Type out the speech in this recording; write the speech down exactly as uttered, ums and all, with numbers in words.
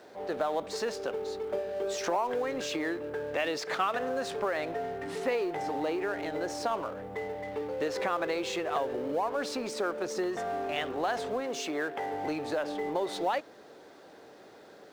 developed systems. Strong wind shear that is common in the spring fades later in the summer. This combination of warmer sea surfaces and less wind shear leaves us most likely